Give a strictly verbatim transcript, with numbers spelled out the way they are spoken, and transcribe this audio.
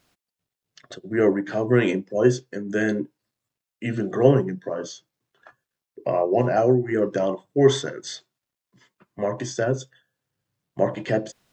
we are recovering in price and then even growing in price. Uh, one hour we are down four cents. Market stats, market cap